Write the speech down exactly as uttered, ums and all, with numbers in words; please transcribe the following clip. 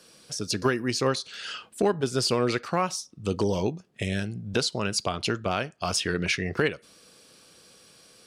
So it's a great resource for business owners across the globe, and this one is sponsored by us here at Michigan Creative.